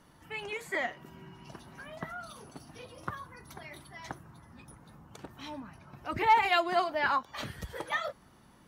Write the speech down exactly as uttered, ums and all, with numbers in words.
Thing you said. I know. Did you tell her Claire said? Oh my God. Okay, I will now.